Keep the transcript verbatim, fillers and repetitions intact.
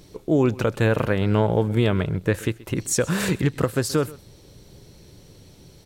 ultraterreno, ovviamente fittizio. Il professor